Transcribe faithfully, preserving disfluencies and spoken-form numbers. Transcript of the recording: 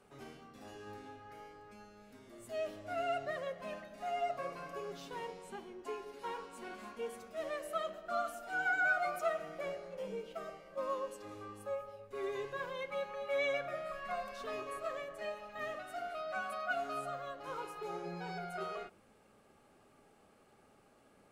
Sich üben im Üben, im Schätzen, im Herzen, ist besser als Fernsehen himmlischer Trost. Sich üben im Leben, im Schätzen, im Herzen, ist besser als Fernsehen.